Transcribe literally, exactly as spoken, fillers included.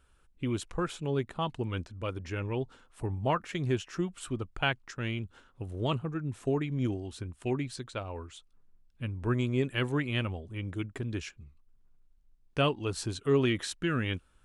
He was personally complimented by the general for marching his troops with a pack train of one hundred forty mules in forty-six hours, and bringing in every animal in good condition. Doubtless his early experience